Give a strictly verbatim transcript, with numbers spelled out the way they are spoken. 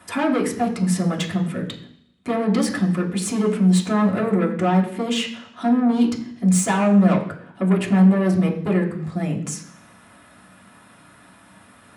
hardly expecting so much comfort. The only discomfort proceeded from the strong odor of dried fish, hung meat, and sour milk, of which my nose made bitter complaints.